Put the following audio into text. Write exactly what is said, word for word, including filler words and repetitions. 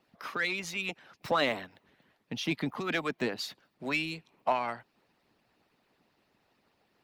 crazy plan. And she concluded with this: we are